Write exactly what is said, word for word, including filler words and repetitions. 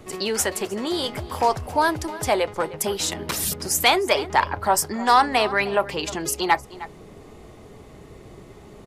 use a technique called quantum teleportation to send data across non-neighboring locations in a